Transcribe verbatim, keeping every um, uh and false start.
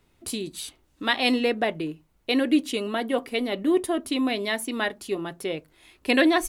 Tich, ma en Labour Day, en odiechieng' ma Jo Kenya duto timoe nyasi mar tiyo matek, kendo nyasi